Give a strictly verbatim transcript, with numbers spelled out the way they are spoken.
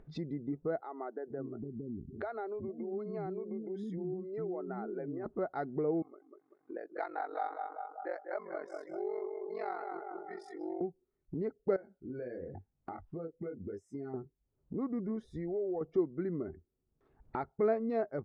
aŋutiɖiɖi ƒe amadede me. Ghana nuɖuɖuwo nye nuɖuɖu siwo míewɔna le míaƒe agblewo me. Le Ghana la, ɖe eme siwo nye ŋkuvi siwo míekpe le aƒe kple gbe sia. Nuɖuɖu si wowɔ tso bli me. Akple nye